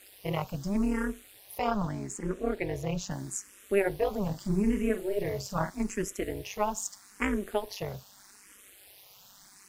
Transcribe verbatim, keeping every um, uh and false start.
In academia, families, and organizations, we are building a community of leaders who are interested in trust and culture.